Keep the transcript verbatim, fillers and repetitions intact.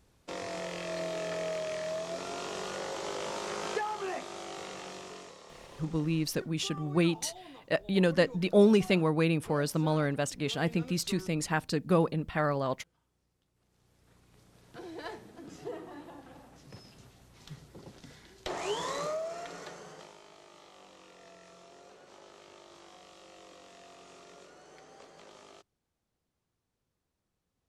Dominic! Who believes that we should wait, uh, you know, that the only thing we're waiting for is the Mueller investigation. I think these two things have to go in parallel.